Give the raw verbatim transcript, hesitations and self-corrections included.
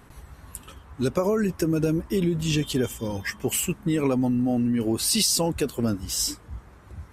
La parole est à Madame Élodie Jacquier-Laforge, pour soutenir l'amendement numéro six cent quatre-vingt-dix.